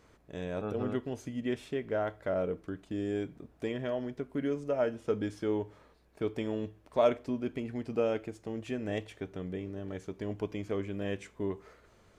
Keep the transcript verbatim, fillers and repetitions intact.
É, até onde eu Aham. conseguiria chegar, cara, porque eu tenho real muita curiosidade de saber se eu, se eu tenho um. Claro que tudo depende muito da questão de genética também, né? Mas se eu tenho um potencial genético